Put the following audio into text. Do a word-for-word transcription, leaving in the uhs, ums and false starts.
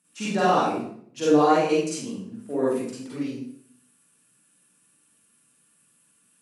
She died July eighteenth, four fifty-three.